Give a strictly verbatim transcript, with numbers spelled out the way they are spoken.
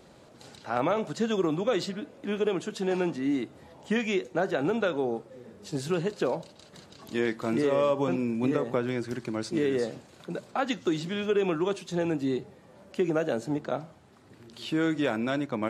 다만 구체적으로 누가 이십일 그램을 추천했는지 기억이 나지 않는다고 진술을 했죠. 예, 간사본 예, 문답 예, 과정에서 그렇게 말씀드렸습니다. 예, 예. 근데 아직도 이십일 그램을 누가 추천했는지 기억이 나지 않습니까? 기억이 안 나니까 말